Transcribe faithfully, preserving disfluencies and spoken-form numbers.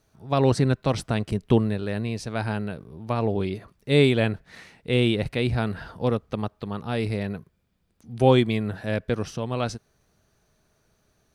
valuu sinne torstainkin tunnille, ja niin se vähän valui eilen. Ei ehkä ihan odottamattoman aiheen voimin. Perussuomalaiset